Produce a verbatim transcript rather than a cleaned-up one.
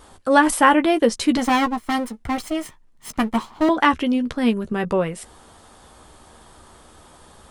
Last Saturday, those two desirable friends of Percy's spent the whole afternoon playing with my boys.